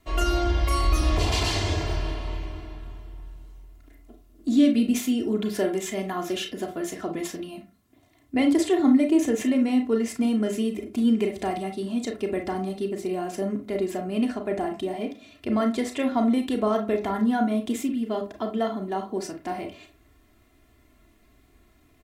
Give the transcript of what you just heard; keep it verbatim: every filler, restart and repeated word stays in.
ये BBC Urdu service है। नाजिश जफ़र से खबरें सुनिए। मैनचेस्टर हमले के सिलसिले में पुलिस ने मज़ीद तीन गिरफ्तारियां की हैं, जबकि बरतानिया की वज़ीर आज़म टेरेसा मे ने खबरदार किया है कि मैनचेस्टर हमले के बाद बरतानिया में किसी भी वक्त अगला हमला हो सकता है।